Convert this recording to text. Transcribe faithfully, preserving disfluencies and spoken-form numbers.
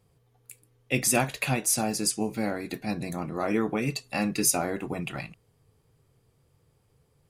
Exact kite sizes will vary depending on rider weight and desired wind range.